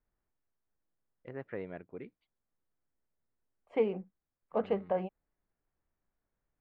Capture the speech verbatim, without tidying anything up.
¿Es de Freddie Mercury? Sí, Mm, ochenta y uno.